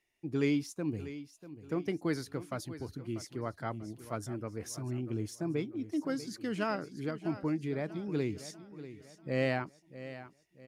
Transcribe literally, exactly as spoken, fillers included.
inglês também. Então tem coisas que eu faço em português que eu acabo fazendo a versão em inglês também, e tem coisas que eu já, já componho direto em inglês. É, é,